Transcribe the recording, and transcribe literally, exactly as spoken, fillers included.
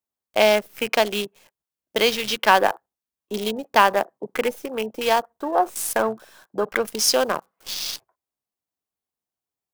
eh, fica ali prejudicada e limitada o crescimento e a atuação do profissional.